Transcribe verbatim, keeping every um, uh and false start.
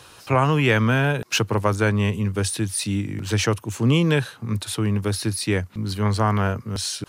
Planujemy przeprowadzenie inwestycji ze środków unijnych. To są inwestycje związane z